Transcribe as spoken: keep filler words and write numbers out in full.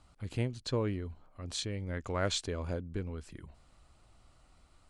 I came to tell you on seeing that Glassdale had been with you.